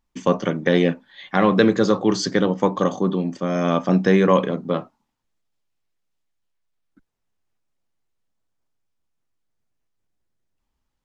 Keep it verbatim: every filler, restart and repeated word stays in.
الفترة الجاية. يعني قدامي كذا كورس كده بفكر اخدهم ف... فانت ايه رأيك بقى؟